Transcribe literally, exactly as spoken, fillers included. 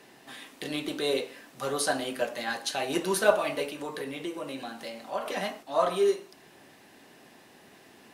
Trinity पे भरोसा नहीं करते हैं। अच्छा, ये दूसरा पॉइंट है कि वो ट्रिनिटी को नहीं मानते हैं। और क्या है, और ये